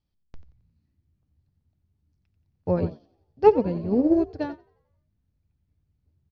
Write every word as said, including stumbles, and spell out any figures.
Ой, доброе утро.